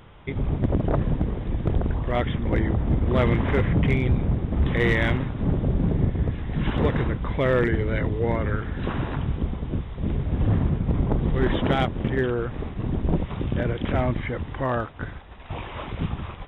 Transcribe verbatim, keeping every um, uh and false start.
Approximately eleven fifteen A M Look at the clarity of that water. We stopped here at a township park.